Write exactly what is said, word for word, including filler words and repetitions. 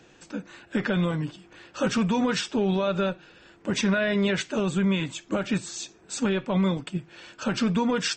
эканомікі. Хачу думаць, што ўлада пачынае нешта разумець, бачыць свае памылкі. Хачу думаць,